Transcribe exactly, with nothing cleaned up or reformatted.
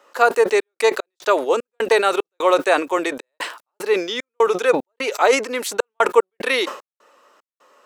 ಖಾತೆ ತೆರೆಯೋಕೆ ಕನಿಷ್ಠ ಒಂದ್ ಗಂಟೆ ಏನಾದ್ರೂ ತಗೊಳತ್ತೆ ಅನ್ಕೊಂಡಿದ್ದೆ, ಆದ್ರೆ ನೀವ್ ನೋಡಿದ್ರೆ ಬರೀ ಐದ್ ನಿಮಿಷದಲ್ಲಿ ಮಾಡ್ಕೊಟ್ಬಿಟ್ರಿ.